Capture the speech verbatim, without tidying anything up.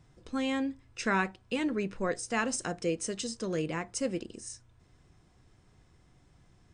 plan, track, and report status updates such as delayed activities.